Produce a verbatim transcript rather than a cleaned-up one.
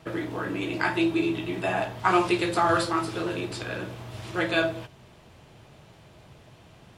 every board meeting. I think we need to do that. I don't think it's our responsibility to break up